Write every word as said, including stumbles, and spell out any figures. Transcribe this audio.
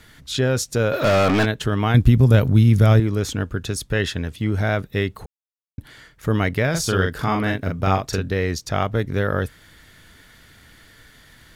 Just a, a minute to remind people that we value listener participation. If you have a question for my guests or a comment about today's topic, there are